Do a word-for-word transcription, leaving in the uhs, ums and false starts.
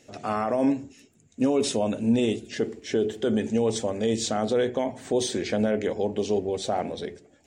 áram nyolcvannégy, sőt több mint nyolcvannégy százaléka fosszilis energiahordozóból származik.